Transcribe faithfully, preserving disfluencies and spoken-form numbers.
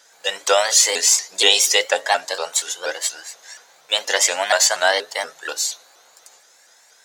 Entonces Jay-Z canta con sus versos, mientras en una zona de templos